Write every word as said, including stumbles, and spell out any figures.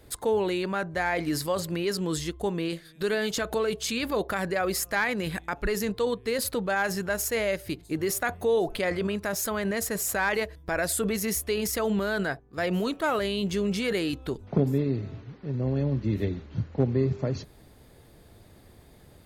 com o lema "Dai-lhes vós mesmos de comer". Durante a coletiva, o cardeal Steiner apresentou o texto base da C F e destacou que a alimentação é necessária para a subsistência humana, vai muito além de um direito. Comer não é um direito, comer faz